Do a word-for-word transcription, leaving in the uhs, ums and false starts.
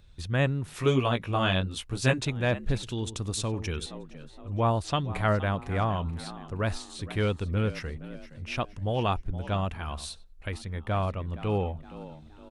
His men flew like lions, presenting their pistols to the soldiers, and while some carried out the arms, the rest secured the military and shut them all up in the guardhouse, placing a guard on the door.